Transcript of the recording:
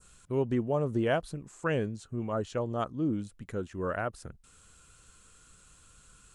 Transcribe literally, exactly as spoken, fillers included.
who will be one of the absent friends whom I shall not lose because you are absent.